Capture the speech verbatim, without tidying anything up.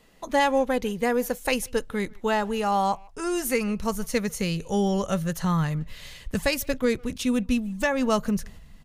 There already, there is a Facebook group where we are oozing positivity all of the time. The Facebook group, which you would be very welcome to